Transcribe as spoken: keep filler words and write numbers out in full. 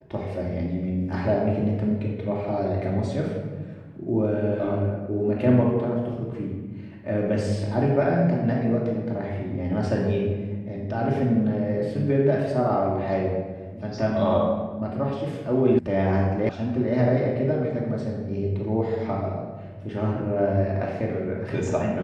تحفة يعني، من أحلى الأماكن اللي أنت ممكن تروحها كمصيف و... اه. ومكان برضه تعرف تخرج فيه. آه، بس عارف بقى أنت تنقي الوقت اللي أنت رايح فيه، يعني مثلا إيه، أنت عارف إن الصيف بيبدأ في سبعة ولا حاجة، فأنت ما, اه. ما تروحش في أول، أنت هتلاقي عشان تلاقيها رايقة كده محتاج مثلا إيه تروح آه، في شهر آه، آخر آخر تسعة. تسعة